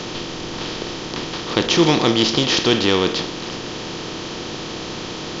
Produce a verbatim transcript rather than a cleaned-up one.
хочу вам объяснить что делать